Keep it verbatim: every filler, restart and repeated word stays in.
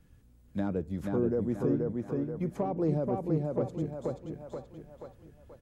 Now that you've now heard that everything, heard everything, you probably have you a few questions. questions.